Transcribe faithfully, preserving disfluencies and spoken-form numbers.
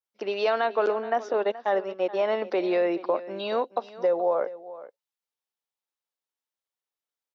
Escribía una columna sobre jardinería en el periódico News of the World.